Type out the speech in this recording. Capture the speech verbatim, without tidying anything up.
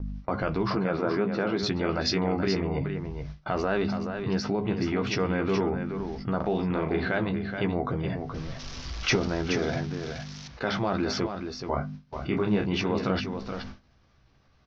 пока душу не разорвет тяжестью невыносимого бремени, а зависть не слопнет ее в черную дыру, наполненную грехами и муками. Черная дыра. Кошмар для сущего, ибо нет ничего страшного